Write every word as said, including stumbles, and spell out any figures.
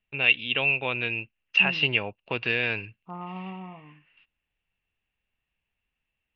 나 이런 거는 음. 자신이 없거든. 아,